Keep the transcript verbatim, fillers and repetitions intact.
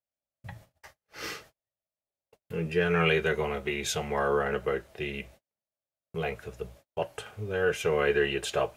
Generally they're going to be somewhere around about the length of the butt there, so either you'd stop